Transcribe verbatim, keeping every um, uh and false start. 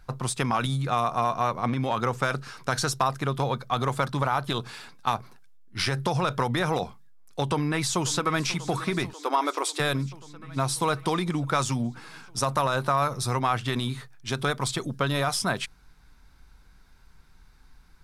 prostě malý a, a, a mimo Agrofert, tak se zpátky do toho Agrofertu vrátil. A že tohle proběhlo, o tom nejsou sebe menší pochyby. To máme prostě na stole tolik důkazů za ta léta shromážděných, že to je prostě úplně jasné.